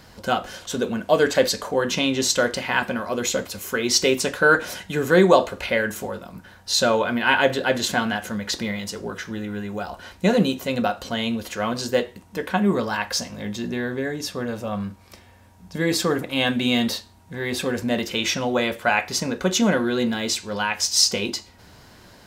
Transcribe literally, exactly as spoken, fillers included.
up so that when other types of chord changes start to happen or other types of phrase states occur, you're very well prepared for them. So, I mean, I, I've, I've just found that from experience. It works really, really well. The other neat thing about playing with drones is that they're kind of relaxing. They're, they're very sort of, um, very sort of ambient, very sort of meditational way of practicing that puts you in a really nice, relaxed state.